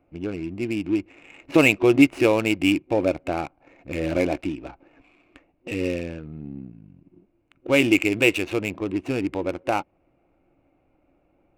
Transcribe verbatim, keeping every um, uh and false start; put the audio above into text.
milioni di individui, sono in condizioni di povertà eh, relativa. Eh, quelli che invece sono in condizioni di povertà